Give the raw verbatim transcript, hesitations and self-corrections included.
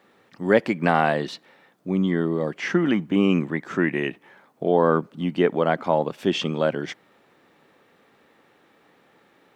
recognize when you are truly being recruited or you get what I call the phishing letters.